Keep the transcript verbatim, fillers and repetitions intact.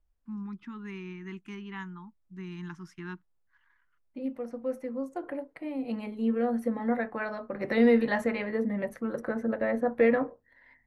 mucho de, del qué dirán, ¿no? De en la sociedad. Sí, por supuesto, y justo creo que en el libro, si mal no recuerdo, porque también me vi la serie, a veces me mezclo las cosas en la cabeza, pero